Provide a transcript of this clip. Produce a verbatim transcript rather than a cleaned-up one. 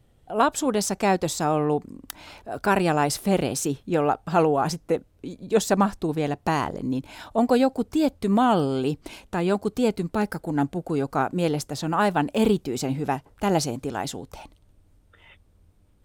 lapsuudessa käytössä ollut karjalaisferesi, jolla haluaa sitten, jos se mahtuu vielä päälle, niin onko joku tietty malli tai joku tietyn paikkakunnan puku, joka mielestäsi on aivan erityisen hyvä tällaiseen tilaisuuteen?